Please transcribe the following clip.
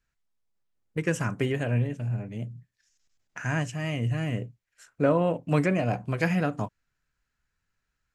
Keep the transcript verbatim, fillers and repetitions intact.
ไม่เกินสามปีแถวนี้แถวนี้อ่าใช่ใช่แล้วมันก็เนี่ยแหละมันก็ให้เราตอบ